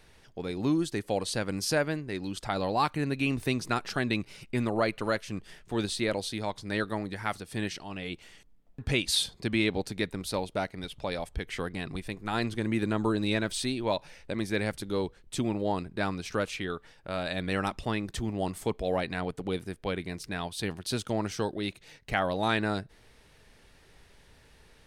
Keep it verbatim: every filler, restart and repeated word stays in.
Well, they lose. They fall to seven and seven. They lose Tyler Lockett in the game. Things not trending in the right direction for the Seattle Seahawks, and they are going to have to finish on a pace to be able to get themselves back in this playoff picture again. We think nine is going to be the number in the N F C. Well, that means they'd have to go two and one down the stretch here, uh, and they are not playing two and one football right now with the way that they've played against now San Francisco on a short week, Carolina.